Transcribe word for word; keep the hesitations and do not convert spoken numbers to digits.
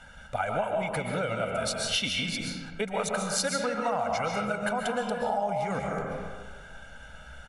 By what we can learn of this cheese, it was considerably larger than the continent of all Europe.